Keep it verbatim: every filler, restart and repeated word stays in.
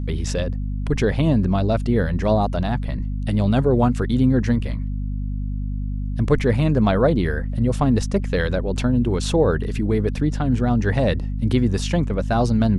he said. "Put your hand in my left ear and draw out the napkin, and you'll never want for eating or drinking. And put your hand in my right ear, and you'll find a stick there that will turn into a sword if you wave it three times round your head and give you the strength of a thousand men